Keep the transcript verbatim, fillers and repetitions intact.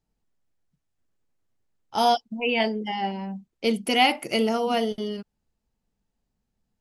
اه هي ال- التراك اللي هو